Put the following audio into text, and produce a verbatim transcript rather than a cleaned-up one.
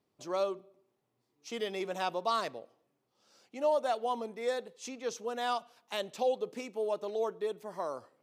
Road. She didn't even have a Bible. You know what that woman did? She just went out and told the people what the Lord did for her.